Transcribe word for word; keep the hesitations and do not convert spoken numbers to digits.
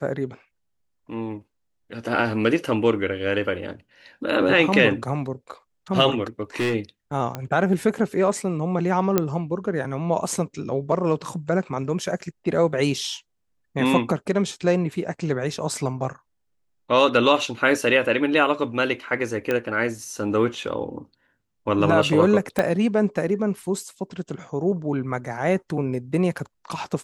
تقريبا. امم مدينة همبرجر غالبا يعني. ما ما لا، إن هامبورج كان. هامبورج هامبورج. هامبورج، أوكي. اه، انت عارف الفكره في ايه اصلا؟ ان هم ليه عملوا الهامبرجر؟ يعني هم اصلا لو بره، لو تاخد بالك، ما عندهمش اكل كتير قوي بعيش. يعني امم فكر كده، مش هتلاقي ان في اكل بعيش اصلا بره. اه، ده اللي هو عشان حاجة سريعة تقريبا، ليه علاقة بملك حاجة زي كده، كان عايز سندوتش أو ولا لا، ملهاش بيقول علاقة؟ لك تقريبا تقريبا في وسط فتره الحروب والمجاعات، وان الدنيا كانت قحط